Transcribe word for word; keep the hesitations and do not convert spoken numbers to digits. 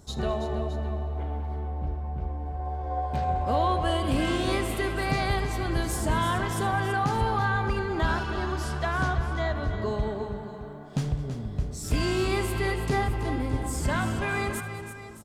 Oh, but here's the bends when the sirens are low. I mean, nothing will stop, never go. See, is the definite suffering.